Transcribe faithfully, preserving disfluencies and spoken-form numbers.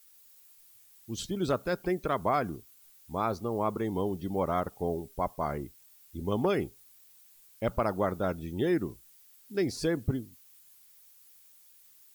Os filhos até têm trabalho, mas não abrem mão de morar com papai e mamãe. É para guardar dinheiro? Nem sempre.